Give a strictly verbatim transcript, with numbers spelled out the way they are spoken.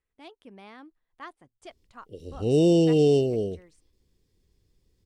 Thank you, ma'am. That's a tip-top book. Oh.